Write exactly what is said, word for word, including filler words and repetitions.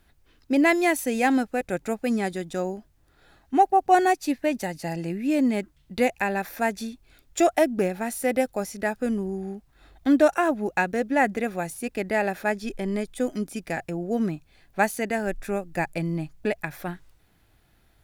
Mina míase yame ƒe tɔtrɔ ƒe nyadzɔdzɔwo. Mɔkpɔkpɔ na tsi ƒe dzadza le wuiene ɖe alafa dzi tso egbe va se ɖe kɔsiɖa ƒe nuwuwu. Ŋdɔ aʋu abe blaadre vɔ asieke ɖe alafa dzi ene tso ŋdi ga ewo me va se ɖe ɣetrɔ ga ene kple afã.